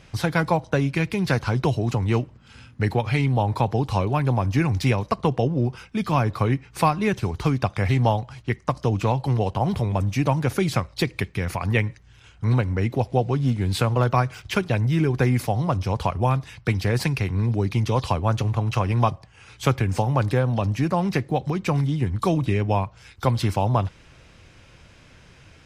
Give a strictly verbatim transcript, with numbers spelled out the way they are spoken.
世界各地嘅經濟體都好重要。美國希望確保台灣嘅民主同自由得到保護，呢個係佢發呢一條推特嘅希望，亦得到咗共和黨同民主黨嘅非常積極嘅反應。五名美國國會議員上個禮拜出人意料地訪問咗台灣，並且星期五會見咗台灣總統蔡英文。率團訪問嘅民主黨籍國會眾議員高野話，今次訪問